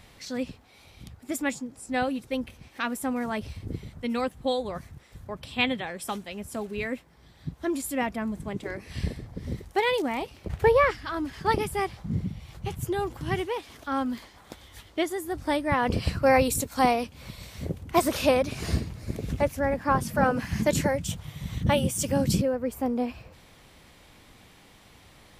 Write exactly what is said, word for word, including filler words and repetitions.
Actually, with this much snow, you'd think I was somewhere like the North Pole or, or Canada or something. It's so weird. I'm just about done with winter. But anyway, but yeah, um, like I said, it snowed quite a bit. Um, this is the playground where I used to play as a kid. It's right across from the church I used to go to every Sunday.